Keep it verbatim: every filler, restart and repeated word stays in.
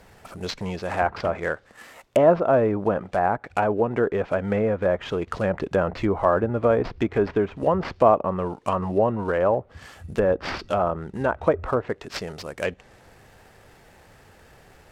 I'm just going to use a hacksaw here. As I went back, I wonder if I may have actually clamped it down too hard in the vise, because there's one spot on the on one rail that's um, not quite perfect, it seems like. I